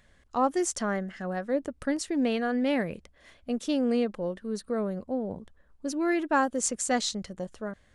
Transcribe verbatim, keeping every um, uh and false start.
All this time, however, the prince remained unmarried, and King Leopold, who was growing old, was worried about the succession to the throne.